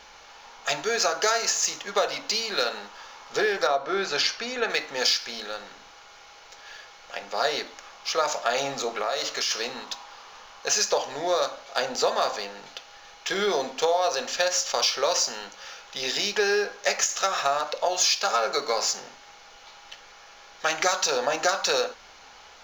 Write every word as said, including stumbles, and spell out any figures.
Ein böser Geist zieht über die Dielen, will gar böse Spiele mit mir spielen. Mein Weib, schlaf ein sogleich geschwind, es ist doch nur ein Sommerwind. Tür und Tor sind fest verschlossen, die Riegel extra hart aus Stahl gegossen. Mein Gatte, mein Gatte,